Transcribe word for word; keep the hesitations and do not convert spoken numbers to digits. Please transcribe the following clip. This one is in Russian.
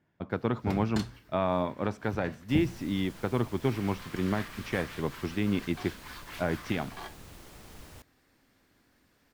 о которых мы можем а, рассказать здесь и в которых вы тоже можете принимать участие в обсуждении этих а, тем.